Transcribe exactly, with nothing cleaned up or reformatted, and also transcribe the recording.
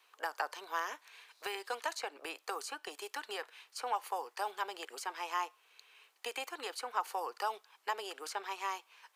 Đào tạo Thanh Hóa về công tác chuẩn bị tổ chức kỳ thi tốt nghiệp Trung học phổ thông năm hai nghìn không trăm hai mươi hai. Kỳ thi tốt nghiệp Trung học phổ thông năm hai nghìn không trăm hai mươi hai